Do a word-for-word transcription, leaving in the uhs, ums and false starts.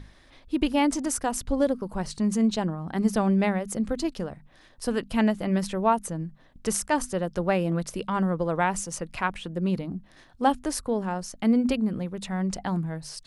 He began to discuss political questions in general and his own merits in particular, so that Kenneth and Mister Watson, disgusted at the way in which the Honorable Erastus had captured the meeting, left the schoolhouse and indignantly returned to Elmhurst.